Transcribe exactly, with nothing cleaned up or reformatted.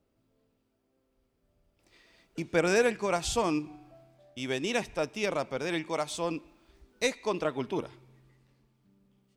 Y perder el corazón y venir a esta tierra a perder el corazón es contracultura.